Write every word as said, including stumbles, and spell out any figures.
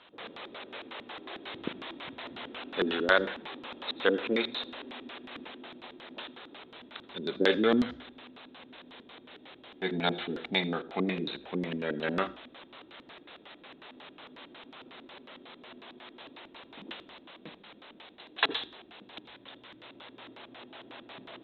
to the attic staircase, to the bedroom, big enough for a king or queen to put in there now.